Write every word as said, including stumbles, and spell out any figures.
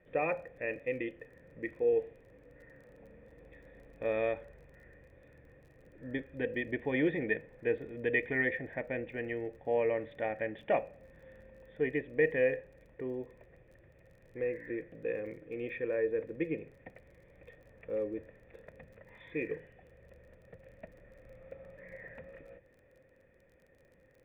start and end it before uh, be, that be, before using them. There's, the declaration happens when you call on start and stop. So it is better to make the, them initialize at the beginning uh, with zero.